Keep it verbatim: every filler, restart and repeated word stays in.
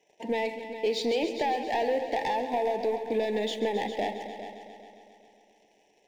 meg, és nézte az előtte elhaladó különös menetet.